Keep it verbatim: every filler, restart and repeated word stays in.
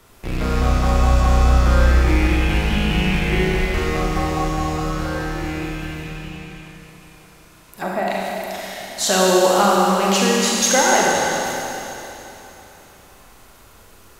Okay, so um, make sure you subscribe.